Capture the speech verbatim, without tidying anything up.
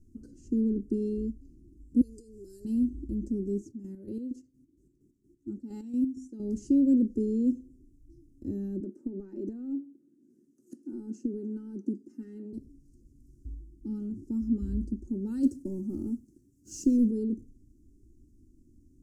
she will be bringing money into this marriage. Okay, so she will be uh, the provider. Uh, she will not depend on Fahman to provide for her. She will